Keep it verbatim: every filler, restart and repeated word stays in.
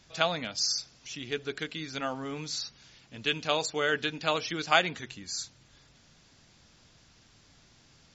telling us. She hid the cookies in our rooms and didn't tell us where, didn't tell us she was hiding cookies.